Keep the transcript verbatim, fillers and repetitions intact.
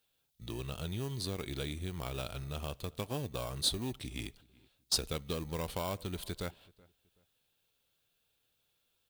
دون أن ينظر إليهم على أنها تتغاضى عن سلوكه. ستبدأ المرافعات الافتتاح